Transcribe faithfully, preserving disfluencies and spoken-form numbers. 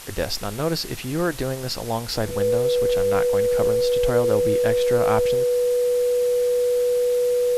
your desk. Now notice if you are doing this alongside Windows, which I'm not going to cover in this tutorial, there will be extra options.